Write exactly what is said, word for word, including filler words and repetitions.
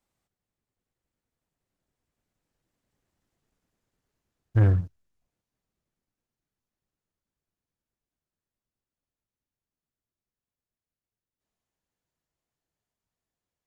Ừ.